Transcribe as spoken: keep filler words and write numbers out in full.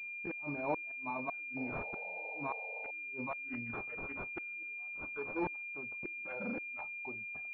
peame olema valmis kõrvuma e-valimiste süsteemi vastu suunatud küberrünnakuid.